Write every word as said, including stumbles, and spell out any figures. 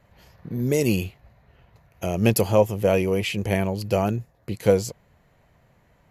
many uh, mental health evaluation panels done because